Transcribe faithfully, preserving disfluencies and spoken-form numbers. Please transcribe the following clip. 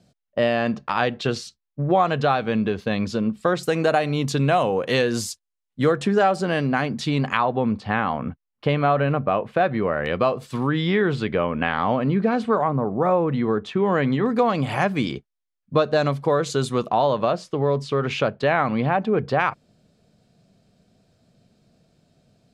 and I just want to dive into things. And first thing that I need to know is your two thousand nineteen album Town came out in about February, about three years ago now, and you guys were on the road, you were touring, you were going heavy. But then, of course, as with all of us, the world sort of shut down. We had to adapt.